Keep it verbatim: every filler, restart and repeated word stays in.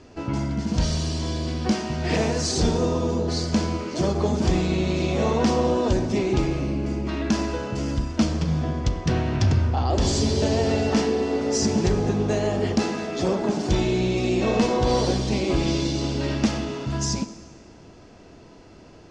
Jesús, yo confío en ti. Aún sin ver, sin entender, yo confío en ti.